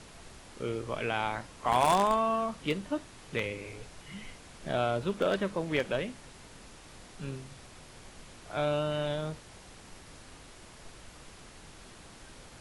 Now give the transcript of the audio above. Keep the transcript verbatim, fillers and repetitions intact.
ừ, gọi là có kiến thức để uh, giúp đỡ cho công việc đấy. ừ. uh,